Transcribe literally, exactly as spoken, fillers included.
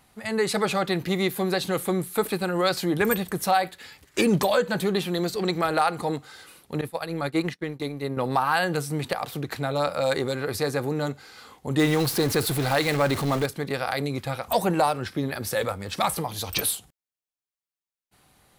Am Ende, ich habe euch heute den P V fünf sechs null fünf fiftieth Anniversary Limited gezeigt. In Gold natürlich. Und ihr müsst unbedingt mal in den Laden kommen und den vor allen Dingen mal gegenspielen gegen den normalen. Das ist nämlich der absolute Knaller. Äh, ihr werdet euch sehr, sehr wundern. Und den Jungs, denen es jetzt zu viel High-End war, die kommen am besten mit ihrer eigenen Gitarre auch in den Laden und spielen den Amp selber. Mir hat Spaß gemacht. Ich sage Tschüss.